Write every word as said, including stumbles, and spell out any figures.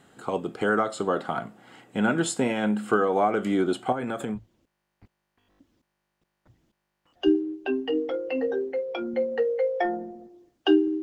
called The Paradox of Our Time. And understand, for a lot of you, there's probably nothing